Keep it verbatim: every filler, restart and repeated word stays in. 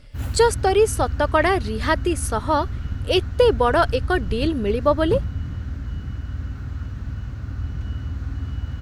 ପଞ୍ଚସ୍ତରୀ ଶତକଡ଼ା ରିହାତି ସହ ଏତେ ବଡ଼ ଏକ ଡିଲ୍ ମିଳିବ ବୋଲି